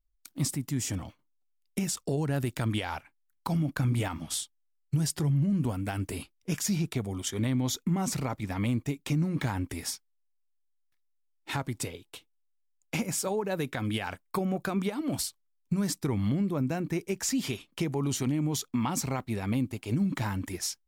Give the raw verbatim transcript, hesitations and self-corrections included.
Institutional. Es hora de cambiar. ¿Cómo cambiamos? Nuestro mundo andante exige que evolucionemos más rápidamente que nunca antes. Happy Take. Es hora de cambiar. ¿Cómo cambiamos? Nuestro mundo andante exige que evolucionemos más rápidamente que nunca antes.